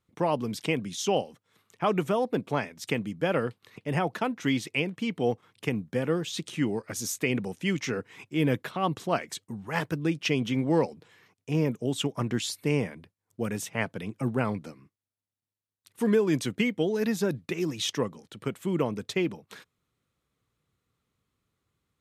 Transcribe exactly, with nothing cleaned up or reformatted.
problems can be solved, how development plans can be better, and how countries and people can better secure a sustainable future in a complex, rapidly changing world, and also understand what is happening around them. For millions of people, it is a daily struggle to put food on the table.